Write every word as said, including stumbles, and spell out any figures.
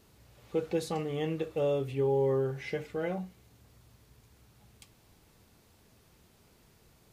Put this on the end of your shift rail.